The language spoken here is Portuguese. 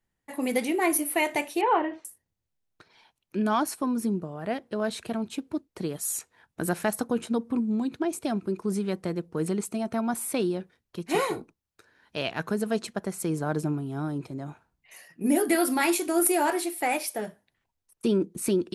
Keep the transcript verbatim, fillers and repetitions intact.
comida demais. E foi até que horas? Nós fomos embora, eu acho que eram tipo três. Mas a festa continuou por muito mais tempo, inclusive até depois. Eles têm até uma ceia, que é tipo. É, a coisa vai tipo até seis horas da manhã, entendeu? Meu Deus, mais de doze horas de festa. Sim, sim.